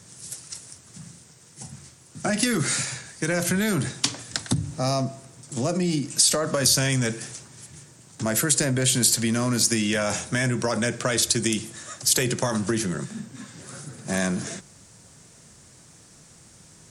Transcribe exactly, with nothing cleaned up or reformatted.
Thank you. Good afternoon. Um, let me start by saying that my first ambition is to be known as the uh, man who brought Ned Price to the State Department briefing room. And